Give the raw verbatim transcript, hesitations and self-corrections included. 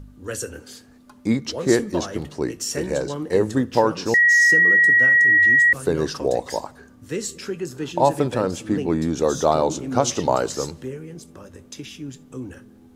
resonance. Each Once kit imbibed, is complete. It, it has every part similar to that induced by finished wall clock. This triggers visions Oftentimes people use our dials and customize them by the tissue's owner.